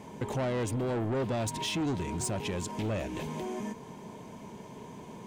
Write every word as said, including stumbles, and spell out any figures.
requires more robust shielding such as lead.